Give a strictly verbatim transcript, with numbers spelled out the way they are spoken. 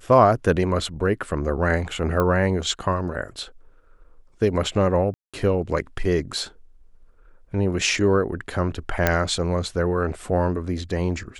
thought that he must break from the ranks and harangue his comrades. They must not all be killed like pigs, and he was sure it would come to pass unless they were informed of these dangers.